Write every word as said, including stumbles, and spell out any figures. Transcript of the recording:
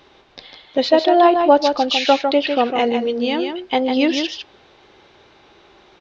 The satellite was constructed from aluminium and used